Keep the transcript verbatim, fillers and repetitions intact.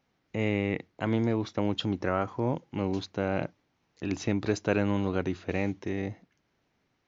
Eh, a mí me gusta mucho mi trabajo, me gusta el siempre estar en un lugar diferente,